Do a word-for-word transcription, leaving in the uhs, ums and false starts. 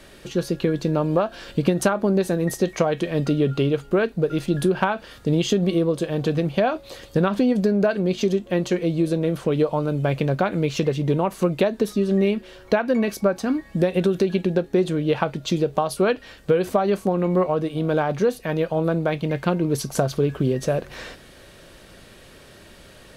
your security number. You can tap on this and instead try to enter your date of birth, but if you do have, then you should be able to enter them here. Then after you've done that, make sure to enter a username for your online banking account and make sure that you do not forget this username. Tap the next button, then it will take you to the page where you have to choose a password, verify your phone number or the email address, and your online banking account will be successfully created.